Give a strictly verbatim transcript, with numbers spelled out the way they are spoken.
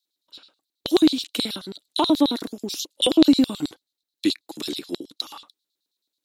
Oikean avaruusoljon, pikkuveli huutaa.